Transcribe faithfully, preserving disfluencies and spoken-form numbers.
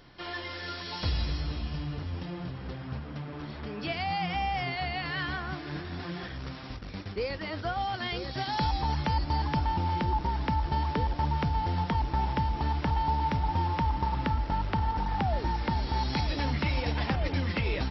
Yeah, this is all ain't so.